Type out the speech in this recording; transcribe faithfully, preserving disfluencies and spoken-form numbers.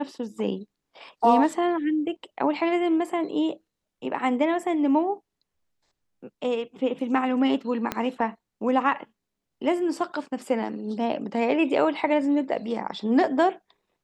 نفسه ازاي؟ يعني اه. مثلا عندك اول حاجه لازم مثلا ايه، يبقى عندنا مثلا نمو إيه في في المعلومات والمعرفه والعقل. لازم نثقف نفسنا، متهيألي دي اول حاجه لازم نبدأ بيها عشان نقدر